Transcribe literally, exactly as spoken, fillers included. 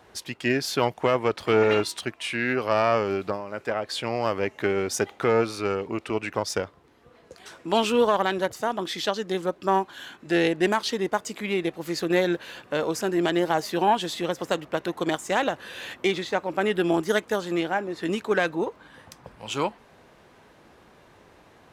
Expliquer ce en quoi votre structure a, heu, dans l'interaction avec, heu, cette cause, heu, autour du cancer. Bonjour, Orlane Jatfa, donc je suis chargée de développement de, des marchés des particuliers et des professionnels euh, au sein d'Emanera Assurance. Je suis responsable du plateau commercial et je suis accompagnée de mon directeur général, M. Nicolas Go. Bonjour.